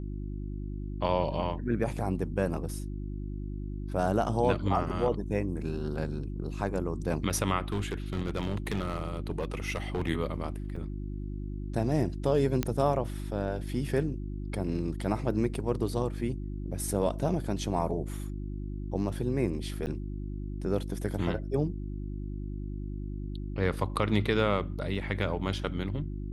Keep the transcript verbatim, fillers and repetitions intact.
اه اه. اللي بيحكي عن دبانة بس. فلا هو لا بيبقى عنده ما بعد تاني من ال- ال- الحاجة اللي قدامه. ما سمعتوش الفيلم ده، ممكن آه، تبقى ترشحهولي بقى بعد كده. تمام. طيب انت تعرف آه، في فيلم كان كان احمد مكي برضه ظهر فيه، بس وقتها ما كانش معروف. هما فيلمين مش فيلم. تقدر تفتكر حاجة مم. فيهم؟ هي فكرني كده بأي حاجة أو مشهد منهم.